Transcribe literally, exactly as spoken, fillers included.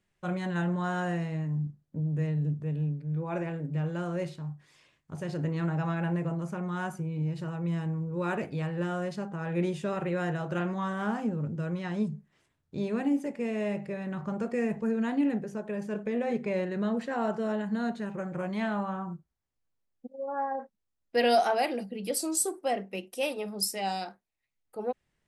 dormía en la almohada de- del, del lugar de al, de al lado de ella. O sea, ella tenía una cama grande con dos almohadas y ella dormía en un lugar y al lado de ella estaba el grillo arriba de la otra almohada y dur- dormía ahí. Y bueno, dice que, que nos contó que después de un año le empezó a crecer pelo y que le maullaba todas las noches, ronroneaba. What? Pero a ver, los grillos son súper pequeños, o sea, ¿cómo?